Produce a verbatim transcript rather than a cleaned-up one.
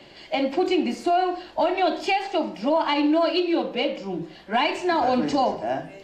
and putting the soil on your chest of drawer, I know, in your bedroom, right now on top.